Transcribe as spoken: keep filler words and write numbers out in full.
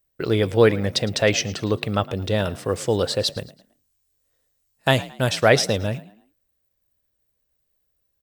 really avoiding the temptation to look him up and down for a full assessment. "Hey, nice race there, mate."